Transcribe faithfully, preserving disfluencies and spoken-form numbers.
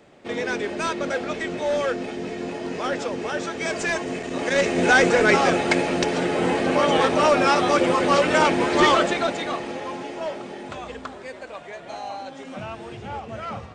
If not, but I'm looking for Marshall. Marshall gets it. Okay, Elijah right there. Paul, coach, Paul, Chico, Chico, Chico.